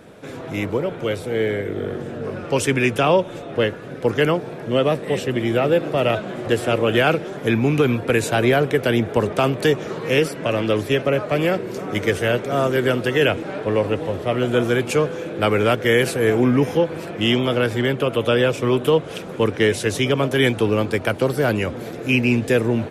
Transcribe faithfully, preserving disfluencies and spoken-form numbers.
Y bueno, pues eh, posibilitado, pues, ¿por qué no? Nuevas posibilidades para desarrollar el mundo empresarial que tan importante es para Andalucía y para España, y que sea desde Antequera con los responsables del derecho, la verdad que es eh, un lujo y un agradecimiento total y absoluto, porque se siga manteniendo durante catorce años ininterrumpido